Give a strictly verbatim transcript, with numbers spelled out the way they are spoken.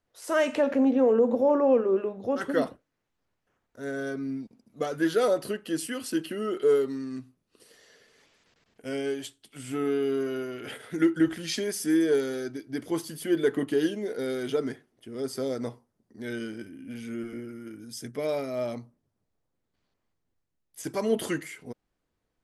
cent et quelques millions, le gros lot, le, le gros truc. D'accord. Euh, bah déjà, un truc qui est sûr, c'est que euh, euh, je, le, le cliché, c'est euh, des, des prostituées et de la cocaïne. Euh, jamais. Tu vois, ça, non. Euh, je, c'est pas, c'est pas mon truc.